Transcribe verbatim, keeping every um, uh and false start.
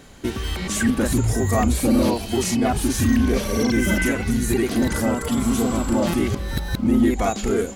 Suite à ce programme sonore, vos synapses simuleront des interdits et des contraintes qui vous ont implantés. N'ayez pas peur,